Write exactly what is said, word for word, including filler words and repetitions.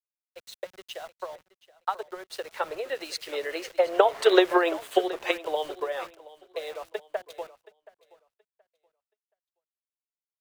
expenditure from other groups that are coming into these communities and not delivering for the people on the ground. And I think that's what